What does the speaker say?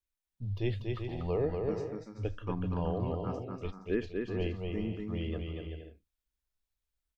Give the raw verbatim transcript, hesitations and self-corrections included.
This ruler has become known as the fifth great Green.